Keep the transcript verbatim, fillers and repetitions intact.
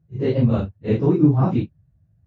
tê em để tối ưu hóa việc